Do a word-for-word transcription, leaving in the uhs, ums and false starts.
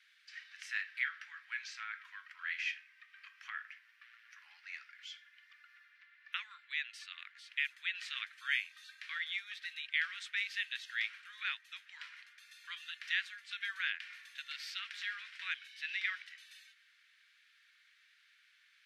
that set Airport Windsock Corporation apart from all the others. Our windsocks and windsock frames are used in the aerospace industry throughout the world, from the deserts of Iraq to the sub-zero climates in the Arctic.